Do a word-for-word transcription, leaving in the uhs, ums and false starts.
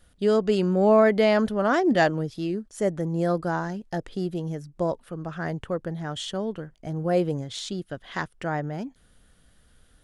"You'll be more damned when I'm done with you," said the Nilghai, upheaving his bulk from behind Torpenhow's shoulder and waving a sheaf of half-dry mangel.